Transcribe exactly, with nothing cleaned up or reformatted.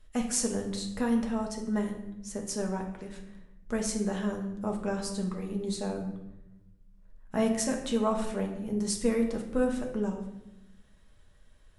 "Excellent, kind-hearted men," said Sir Ratcliffe, pressing the hand of Glastonbury in his own. "I accept your offering in the spirit of perfect love."